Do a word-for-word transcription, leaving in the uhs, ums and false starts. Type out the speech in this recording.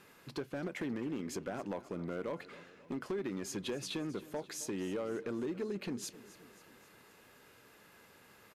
defamatory meanings about Lachlan Murdoch, including a suggestion the Fox C E O illegally conspired